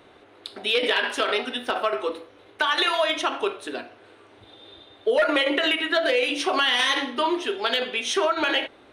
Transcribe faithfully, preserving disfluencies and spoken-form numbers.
দিয়ে যাচ্ছে, অনেক কিছু সাফার করছে, তাহলে ও এইসব করছে কেন? ওর মেন্টালিটিটা তো এই সময় একদম মানে ভীষণ মানে